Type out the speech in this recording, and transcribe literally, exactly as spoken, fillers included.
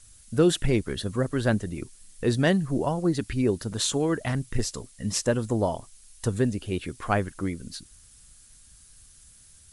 Those papers have represented you as men who always appeal to the sword and pistol instead of the law to vindicate your private grievances.